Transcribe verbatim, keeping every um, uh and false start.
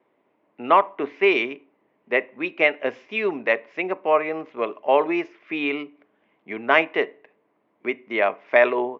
Not to say that we can assume that Singaporeans will always feel united with their fellow